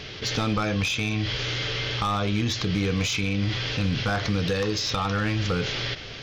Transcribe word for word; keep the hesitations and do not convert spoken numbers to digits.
It's done by a machine. I used to be a machine in back in the days, soldering, but